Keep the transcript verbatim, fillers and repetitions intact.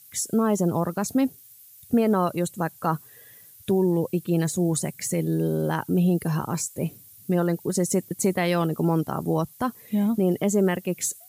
naisen orgasmi. Mie en ole just vaikka tullut ikinä suuseksillä mihinköhän asti. Mie olin, siis sit, sitä ei ole niin montaa vuotta. Joo. Niin esimerkiksi